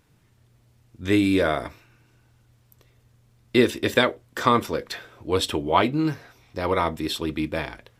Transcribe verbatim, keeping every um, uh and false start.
The uh, if if that conflict was to widen, that would obviously be bad.